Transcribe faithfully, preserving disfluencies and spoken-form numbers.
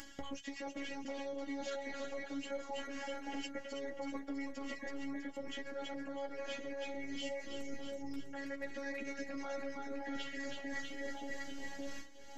Justicia presenta la autoridad que ha alcanzado la función respecto del comportamiento legal que considera saludable el elemento de vida de la madre.